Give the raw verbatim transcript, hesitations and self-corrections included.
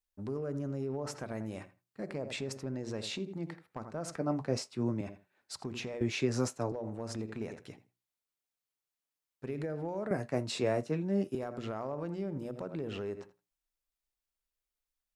было не на его стороне, как и общественный защитник в потасканном костюме, скучающий за столом возле клетки. Приговор окончательный и обжалованию не подлежит.